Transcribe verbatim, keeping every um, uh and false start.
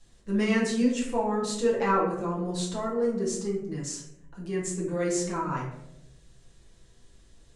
The man's huge form stood out with almost startling distinctness against the gray sky.